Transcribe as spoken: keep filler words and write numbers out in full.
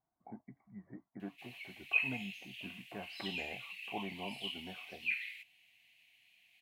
On peut utiliser le test de primalité de Lucas-Lehmer pour le nombre de Mersenne.